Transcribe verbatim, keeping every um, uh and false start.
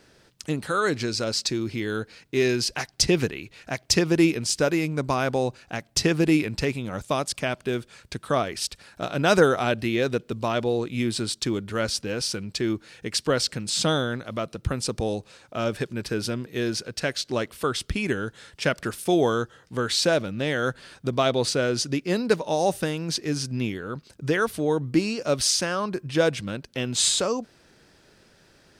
encourages us to here is activity. Activity in studying the Bible, activity in taking our thoughts captive to Christ. Uh, another idea that the Bible uses to address this and to express concern about the principle of hypnotism is a text like First Peter chapter four, verse seven. There, the Bible says, "The end of all things is near, therefore be of sound judgment and so